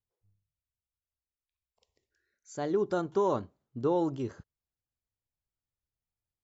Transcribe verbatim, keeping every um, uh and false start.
Салют, Антон! Долгих!